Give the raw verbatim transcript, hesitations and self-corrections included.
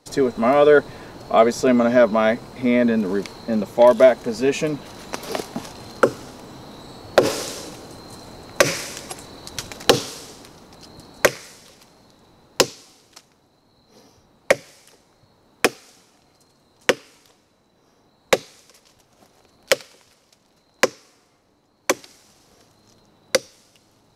Two with my other. Obviously, I'm going to have my hand in the in the far back position.